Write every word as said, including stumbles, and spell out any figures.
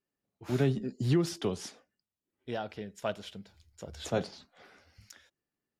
Oder Justus. Ja, okay, zweites stimmt. Zweites. Zweites.